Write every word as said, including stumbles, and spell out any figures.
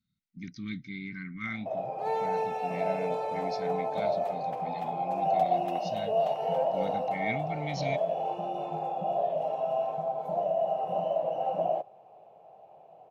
Yo tuve que ir al banco para que pudieran revisar mi caso, porque pues ya no lo querían revisar. Tuve que pedir un permiso de...